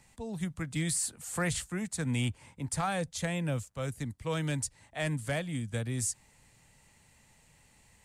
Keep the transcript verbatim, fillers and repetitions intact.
People who produce fresh fruit and the entire chain of both employment and value that is